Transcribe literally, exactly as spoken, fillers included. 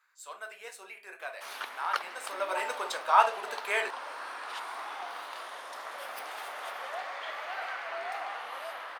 சொன்னதையே சொல்லிட்டு இருக்காத. நான் என்ன சொல்ல வரேன்னு கொஞ்சம் காது கொடுத்து கேளு.